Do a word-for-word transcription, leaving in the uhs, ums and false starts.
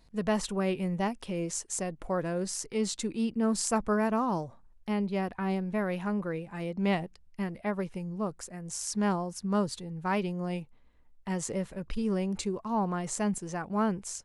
"The best way in that case," said Porthos, "is to eat no supper at all. And yet I am very hungry, I admit, and everything looks and smells most invitingly, as if appealing to all my senses at once."